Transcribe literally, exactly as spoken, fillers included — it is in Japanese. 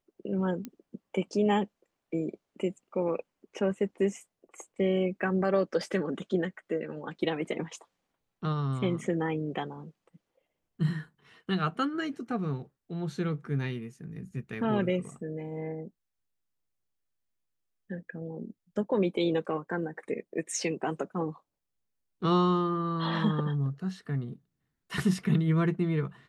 まあ、できない、で、こう、調節しして頑張ろうとしてもできなくて、もう諦めちゃいました。センあスないんだなって。あ。なんか当たんないと多分面白くないですよね。絶対ゴそうでルフは。すね。なんかもう、どこ見ていいのかわかんなくて、打つ瞬間とかも。ああ、まあ確かに。確かに言われてみれば。